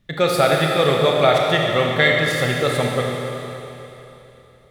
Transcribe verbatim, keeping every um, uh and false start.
ଏକ ଶାରୀରିକ ରୋଗ ପ୍ଲାଷ୍ଟିକ୍ ବ୍ରୋଙ୍କାଇଟିସ୍ ସହିତ ସମ୍ପର୍କିତ।